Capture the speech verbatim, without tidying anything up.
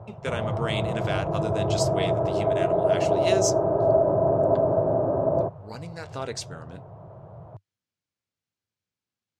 think that I'm a brain in a vat other than just the way that the human animal actually is. But running that thought experiment